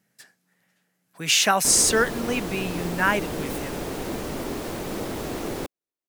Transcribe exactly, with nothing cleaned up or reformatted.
we shall certainly be united with him.